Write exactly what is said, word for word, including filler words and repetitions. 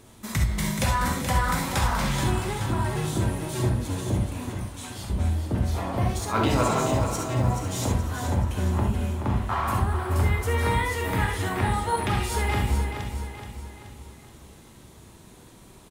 아기 사자, 아기 사자.